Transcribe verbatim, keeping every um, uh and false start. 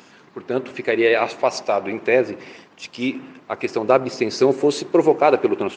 Portanto, ficaria afastado, em tese, de que a questão da abstenção fosse provocada pelo transtorno.